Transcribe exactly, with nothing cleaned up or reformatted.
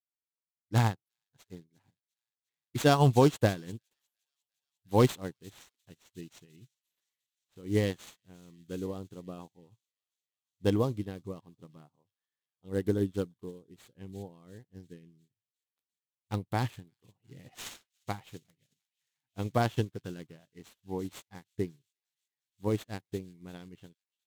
Lahat, as in lahat. Isa akong voice talent, voice artist, as they say. So yes, um, dalawa ang trabaho ko. Dalawang ginagawa kong trabaho. Ang regular job ko is M O R, and then ang passion ko, yes, passion agad. Ang passion ko talaga is voice acting. Voice acting, marami siyang